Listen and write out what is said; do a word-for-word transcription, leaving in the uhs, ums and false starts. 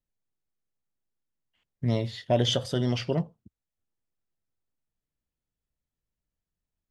ماشي، هل الشخصية دي مشهورة؟